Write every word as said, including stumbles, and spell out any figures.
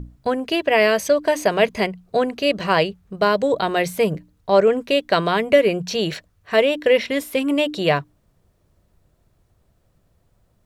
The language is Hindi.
उनके प्रयासों का समर्थन उनके भाई बाबू अमर सिंह और उनके कमांडर इन चीफ़ हरे कृष्ण सिंह ने किया।